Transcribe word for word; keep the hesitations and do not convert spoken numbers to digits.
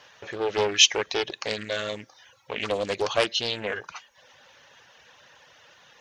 People are very restricted in, um, you know, when they go hiking or